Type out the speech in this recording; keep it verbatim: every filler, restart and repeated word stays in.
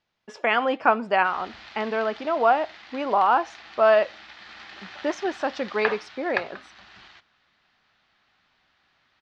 His family comes down and they're like, you know what? We lost, but this was such a great experience.